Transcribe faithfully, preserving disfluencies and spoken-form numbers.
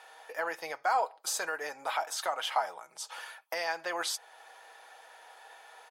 everything about centered in the Scottish Highlands. And they were